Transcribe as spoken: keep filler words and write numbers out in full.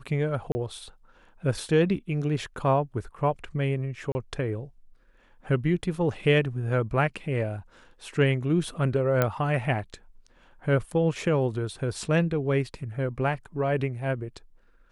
looking at a horse, a sturdy English cob with cropped mane and short tail, her beautiful head with her black hair straying loose under her high hat, her full shoulders, her slender waist in her black riding habit,